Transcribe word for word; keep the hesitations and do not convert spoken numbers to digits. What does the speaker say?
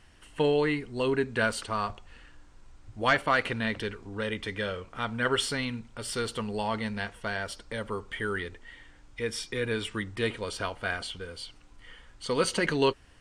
fully loaded desktop, Wi-Fi connected, ready to go. I've never seen a system log in that fast ever, period. It's, it is ridiculous how fast it is. So let's take a look